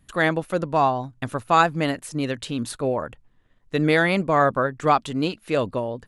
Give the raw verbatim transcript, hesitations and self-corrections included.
scramble for the ball, and for five minutes neither team scored. Then Marion Barber dropped a neat field goal